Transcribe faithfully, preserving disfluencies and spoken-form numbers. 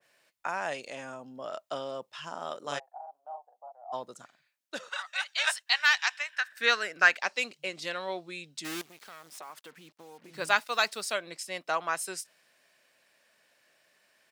I am a a pow like, I'm melted butter all the time. Girl, it, it's and I, I think the feeling like I think in general we do become softer people because Mhm. I feel like to a certain extent though my sister